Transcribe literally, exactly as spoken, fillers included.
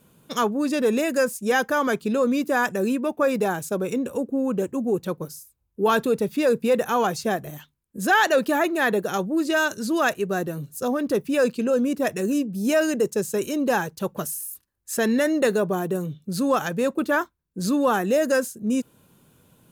Abuja da Legas ya kama kilomita ɗari bakwai da saba'in da uku da ɗigo takwas, wato tafiyar fiye da awa sha ɗaya. Za a ɗauki hanya daga Abuja zuwa Ibadan tsawon tafiyar kilomita ɗari biyar da casa'in da takwas. Sannan daga Ibadan zuwa Abeokuta zuwa Legas ni